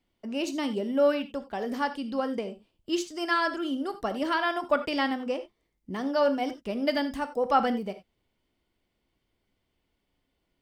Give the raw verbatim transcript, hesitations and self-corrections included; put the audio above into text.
ಲಗೇಜ್‌ನ ಎಲ್ಲೋ ಇಟ್ಟು ಕಳ್ದ್‌ಹಾಕಿದ್ದೂ ಅಲ್ದೇ ಇಷ್ಟ್ ದಿನ ಆದ್ರೂ ಇನ್ನೂ ಪರಿಹಾರನೂ ಕೊಟ್ಟಿಲ್ಲ ನಮ್ಗೆ. ನಂಗವ್ರ್ ಮೇಲ್ ಕೆಂಡದಂಥ ಕೋಪ ಬಂದಿದೆ.